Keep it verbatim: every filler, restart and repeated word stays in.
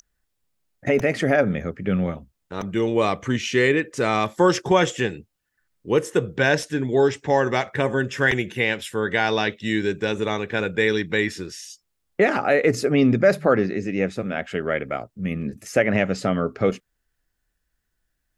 Hey, thanks for having me. Hope you're doing well. I'm doing well. I appreciate it. Uh, first question. What's the best and worst part about covering training camps for a guy like you that does it on a kind of daily basis? Yeah, it's, I mean, the best part is, is that you have something to actually write about. I mean, the second half of summer, post